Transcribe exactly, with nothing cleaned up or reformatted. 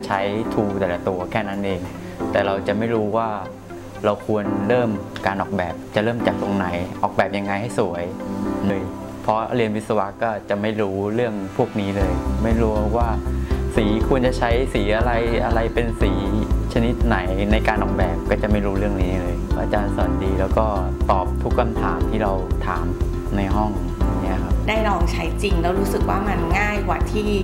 ใช้ทูแต่ละตัวแค่นั้นเองแต่เราจะไม่รู้ว่าเราควรเริ่มการออกแบบจะเริ่มจากตรงไหนออกแบบยังไงให้สวยเลยเพราะเรียนวิศวะก็จะไม่รู้เรื่องพวกนี้เลยไม่รู้ว่าสีควรจะใช้สีอะไรอะไรเป็นสีชนิดไหนในการออกแบบก็จะไม่รู้เรื่องนี้เลยอาจารย์สอนดีแล้วก็ตอบทุกคำถามที่เราถามในห้องนี้ครับได้ลองใช้จริงแล้วรู้สึกว่ามันง่ายกว่าที่